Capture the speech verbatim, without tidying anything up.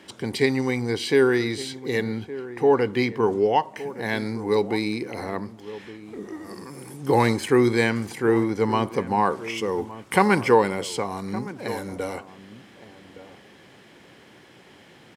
Continuing the series in Toward a Deeper Walk, and we'll be um, going through them through the month of March. So come and join us on and uh,